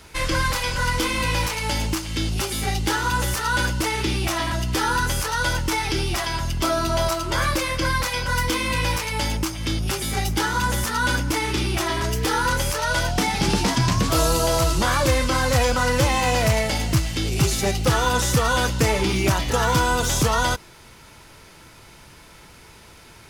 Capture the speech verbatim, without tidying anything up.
Τόσο τέλεια, τόσο